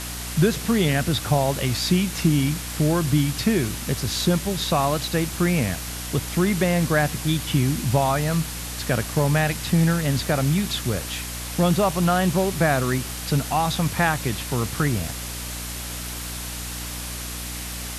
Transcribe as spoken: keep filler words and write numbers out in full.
This preamp is called a C T four B two. It's a simple solid-state preamp with three-band graphic E Q, volume, it's got a chromatic tuner, and it's got a mute switch. Runs off a nine volt battery. It's an awesome package for a preamp.